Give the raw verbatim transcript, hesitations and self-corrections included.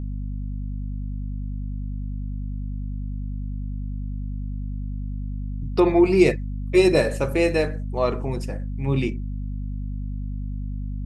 तो मूली है, सफेद है, सफेद है और पूंछ है, मूली।